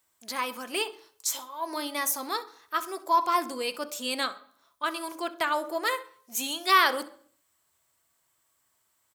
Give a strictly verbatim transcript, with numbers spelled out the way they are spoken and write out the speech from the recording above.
ड्राइभरले छ महिनासम्म आफ्नो कपाल धोएको थिएन अनि उनको टाउकोमा झिँगाहरू